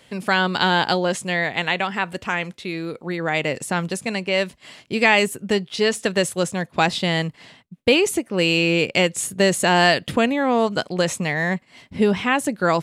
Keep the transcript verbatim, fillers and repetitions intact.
from uh, a listener, and I don't have the time to rewrite it. So I'm just going to give you guys the gist of this listener question. Basically, it's this uh, twenty-year-old listener who has a girlfriend